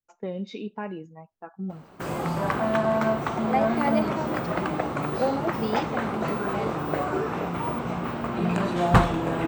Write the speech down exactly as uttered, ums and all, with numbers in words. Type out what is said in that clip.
bastante, e Paris, né, que tá com muito. Na Itália, realmente, eu não vi, né?